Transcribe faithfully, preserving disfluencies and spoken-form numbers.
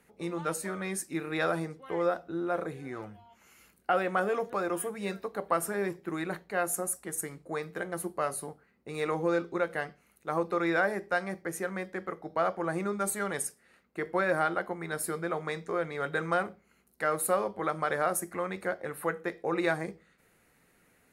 inundaciones y riadas en toda la región. Además de los poderosos vientos capaces de destruir las casas que se encuentran a su paso en el ojo del huracán, las autoridades están especialmente preocupadas por las inundaciones que puede dejar la combinación del aumento del nivel del mar causado por las marejadas ciclónicas, el fuerte oleaje